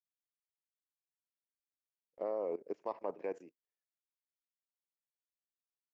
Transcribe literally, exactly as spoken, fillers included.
آه، اسمه أحمد غازي.